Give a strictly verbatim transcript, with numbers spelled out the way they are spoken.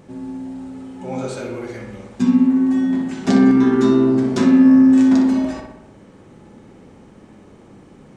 Vamos a hacer, por ejemplo,